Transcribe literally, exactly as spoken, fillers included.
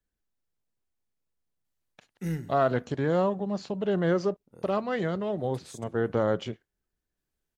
Olha, queria alguma sobremesa para amanhã no almoço, na verdade.